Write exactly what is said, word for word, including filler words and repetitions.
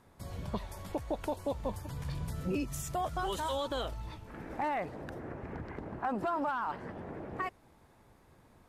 你说的，我说的。哎，很棒吧？